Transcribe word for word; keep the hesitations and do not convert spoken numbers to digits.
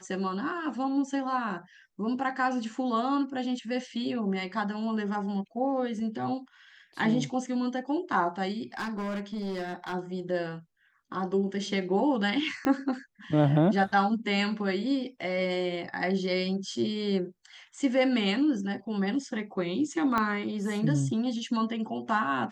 semana, ah, vamos, sei lá, vamos para casa de fulano para a gente ver filme. Aí cada um levava uma coisa, então a gente sim. conseguiu manter contato. Aí agora que a, a vida adulta chegou, né? Aham. Já tá um tempo aí, é, a gente se vê menos, né? Com menos frequência, mas ainda Sim. assim a gente mantém contato.